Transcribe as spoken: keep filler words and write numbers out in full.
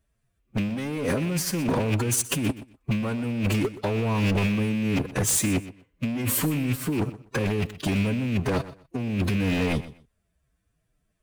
ꯃꯦ ꯑꯃꯁꯨꯡ ꯑꯣꯒꯁꯠꯀꯤ ꯃꯅꯨꯡꯒꯤ ꯑꯋꯥꯡꯕ ꯃꯩꯅꯤꯜ ꯑꯁꯤ ꯅꯤꯐꯨ ꯅꯤꯐꯨ ꯇꯔꯦꯠꯀꯤ ꯃꯅꯨꯡꯗ ꯎꯪꯗꯨꯅ ꯂꯩ꯫